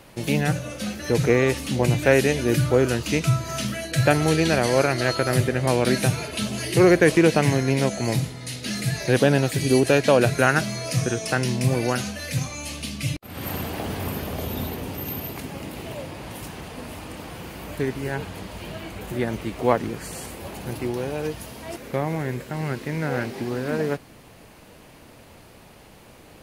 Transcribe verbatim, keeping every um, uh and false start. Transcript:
Argentina, lo que es Buenos Aires, del pueblo en sí. Están muy lindas las gorras, mirá, acá también tenés más gorritas. Yo creo que estos estilos están muy lindos, como depende, no sé si te gusta esta o las planas, pero están muy buenas. Feria de anticuarios, antigüedades. Acabamos de entrar a una tienda de antigüedades.